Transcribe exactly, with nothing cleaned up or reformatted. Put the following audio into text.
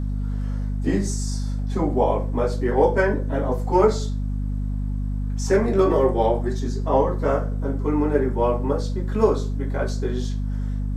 These two valves must be open, and of course semilunar valve, which is aorta and pulmonary valve, must be closed because there is